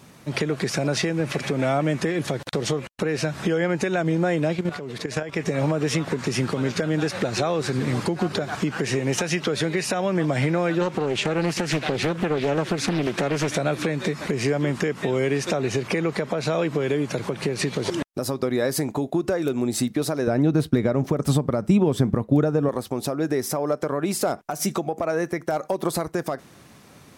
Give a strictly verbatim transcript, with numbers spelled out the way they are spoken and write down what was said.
Que lo que están haciendo, afortunadamente, el factor sorpresa y obviamente la misma dinámica, porque usted sabe que tenemos más de cincuenta y cinco mil también desplazados en, en Cúcuta y pues en esta situación que estamos, me imagino ellos aprovecharon esta situación, pero ya las fuerzas militares están al frente precisamente de poder establecer qué es lo que ha pasado y poder evitar cualquier situación. Las autoridades en Cúcuta y los municipios aledaños desplegaron fuertes operativos en procura de los responsables de esta ola terrorista, así como para detectar otros artefactos.